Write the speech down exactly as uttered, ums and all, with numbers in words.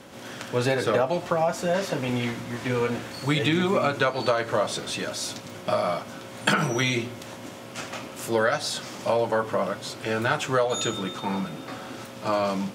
Was it a so, double process? I mean, you, you're doing... We do a double dye process, yes. Uh, we fluoresce all of our products, and that's relatively common. Um,